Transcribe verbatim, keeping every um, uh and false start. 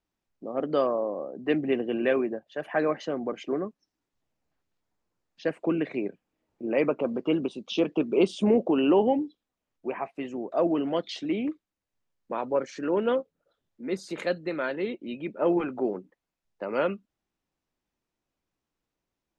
النهارده ديمبلي الغلاوي ده شاف حاجه وحشه من برشلونه؟ شاف كل خير. اللعيبه كانت بتلبس التيشيرت باسمه كلهم ويحفزوه. اول ماتش ليه مع برشلونه ميسي خدم عليه يجيب اول جون. تمام.